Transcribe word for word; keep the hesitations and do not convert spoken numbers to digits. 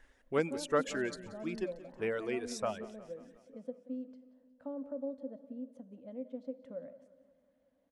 When the structure is completed, they are laid aside. Is a feat comparable to the feats of the energetic tourist.